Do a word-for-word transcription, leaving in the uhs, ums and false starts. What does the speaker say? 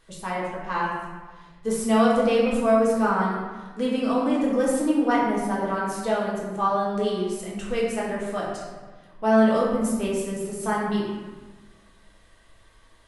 her side of her path. The snow of the day before was gone, leaving only the glistening wetness of it on stones and fallen leaves and twigs underfoot, while in open spaces the sun beat